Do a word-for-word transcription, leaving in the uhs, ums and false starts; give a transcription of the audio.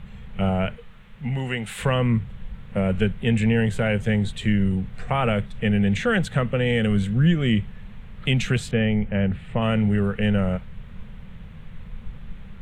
uh, moving from uh, the engineering side of things to product in an insurance company, and it was really interesting and fun. We were in a